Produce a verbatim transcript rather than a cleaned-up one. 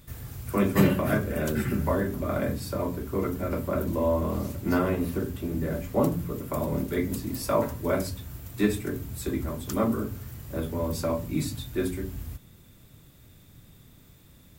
twenty twenty-five as required by South Dakota Codified Law nine thirteen dash one for the following vacancies: Southwest District City Council member, as well as Southeast District